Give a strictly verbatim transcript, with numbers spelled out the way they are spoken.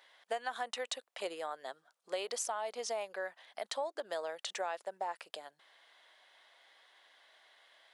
Then the hunter took pity on them, laid aside his anger, and told the miller to drive them back again.